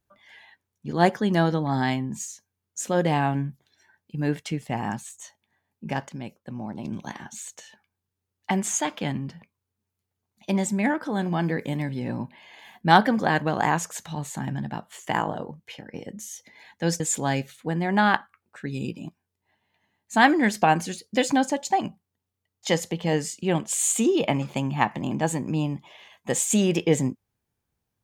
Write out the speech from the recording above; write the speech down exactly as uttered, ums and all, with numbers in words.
You likely know the lines. Slow down. You move too fast. You got to make the morning last. And second, in his Miracle and Wonder interview, Malcolm Gladwell asks Paul Simon about fallow periods, those in his life when they're not creating. Simon responds, there's, there's no such thing. Just because you don't see anything happening doesn't mean the seed isn't